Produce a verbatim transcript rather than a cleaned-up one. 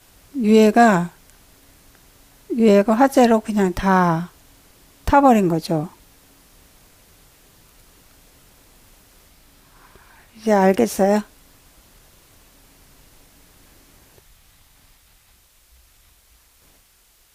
위에가 위에가 화재로 그냥 다 타버린 거죠. 이제 알겠어요?